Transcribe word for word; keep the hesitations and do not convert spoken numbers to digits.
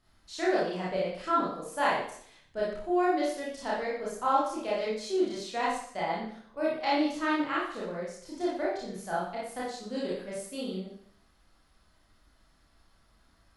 surely have been a comical sight, but poor Mister Tubberk was altogether too distressed then, or at any time afterwards, to divert himself at such ludicrous scene.